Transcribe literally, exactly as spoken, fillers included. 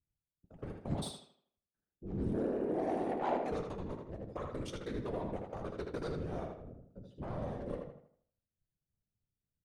مصر. كده خرجت من الشركة دي طبعا، رحت عملت التدريب اسمها